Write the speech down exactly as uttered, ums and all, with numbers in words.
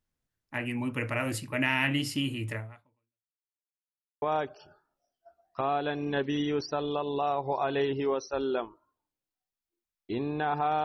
alguien muy preparado en psicoanálisis y trabajo. قال النبي صلى الله عليه وسلم إنها